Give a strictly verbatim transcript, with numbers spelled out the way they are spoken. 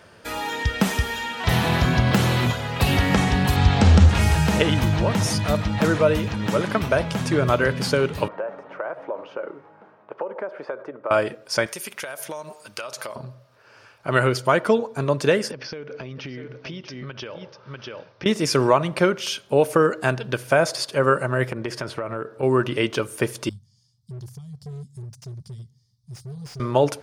Hey, what's up everybody, and welcome back to another episode of That Triathlon Show, the podcast presented by scientific triathlon dot com. I'm your host Michael, and on today's episode I interview Pete Magill. Pete is a running coach, author, and the fastest ever American distance runner over the age of fifty. In the five K and ten K, as well as multiple